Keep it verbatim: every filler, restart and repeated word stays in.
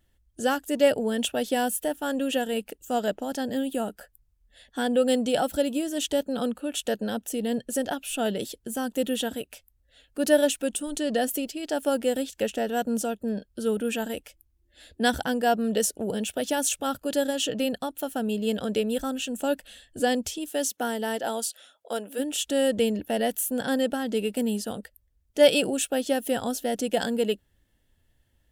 sagte der U N-Sprecher Stefan Dujarric vor Reportern in New York. Handlungen, die auf religiöse Stätten und Kultstätten abzielen, sind abscheulich, sagte Dujarric. Guterres betonte, dass die Täter vor Gericht gestellt werden sollten, so Dujarric. Nach Angaben des U N-Sprechers sprach Guterres den Opferfamilien und dem iranischen Volk sein tiefes Beileid aus und wünschte den Verletzten eine baldige Genesung. Der E U-Sprecher für Auswärtige Angelegenheiten